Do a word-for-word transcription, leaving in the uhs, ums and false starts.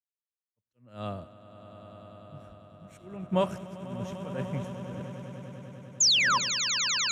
Äh, Schulung gemacht,